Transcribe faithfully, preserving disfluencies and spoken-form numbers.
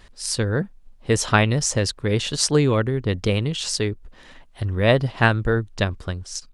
Sir, His Highness has graciously ordered a Danish soup and red Hamburg dumplings.